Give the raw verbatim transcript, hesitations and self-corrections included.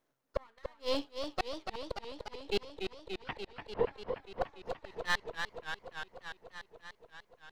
ก่อนหน้านี้